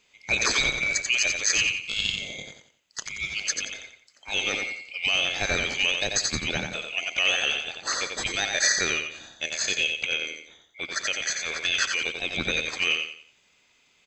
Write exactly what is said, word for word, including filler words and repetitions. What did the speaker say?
على